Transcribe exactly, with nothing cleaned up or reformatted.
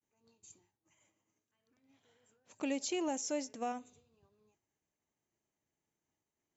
включи лосось два